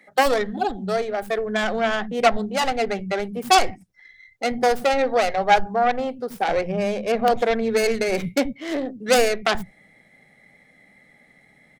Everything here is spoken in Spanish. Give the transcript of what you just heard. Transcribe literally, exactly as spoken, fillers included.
todo el mundo iba a hacer una, una gira mundial en el veinte veintiséis. Entonces, bueno, Bad Bunny, tú sabes, es, es otro nivel de, de pasión.